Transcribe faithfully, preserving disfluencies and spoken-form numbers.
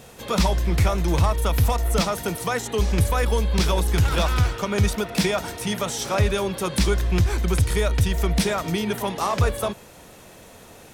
behaupten kann, du harter Fotze, hast in zwei Stunden zwei Runden rausgebracht. Komm mir nicht mit kreativer Schrei der Unterdrückten. Du bist kreativ im Termine vom Arbeitsamt.